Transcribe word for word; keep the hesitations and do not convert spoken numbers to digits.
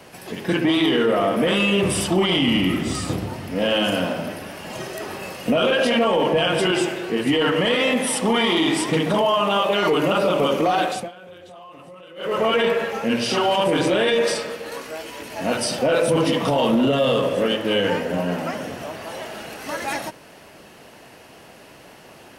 It could be your uh, main squeeze. Yeah. And I let you know, dancers, if your main squeeze can come on out there with nothing but black spandex on in front of everybody and show off his legs, that's, that's what you call love right there. Yeah.